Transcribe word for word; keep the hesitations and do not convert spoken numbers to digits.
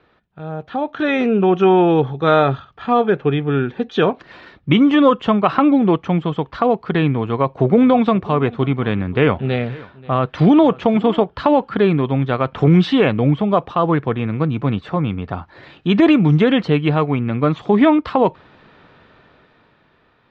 아, 타워크레인 노조가 파업에 돌입을 했죠. 민주노총과 한국노총 소속 타워크레인 노조가 고공농성 파업에 돌입을 했는데요. 네. 아, 두 노총 소속 타워크레인 노동자가 동시에 농성과 파업을 벌이는 건 이번이 처음입니다. 이들이 문제를 제기하고 있는 건 소형 타워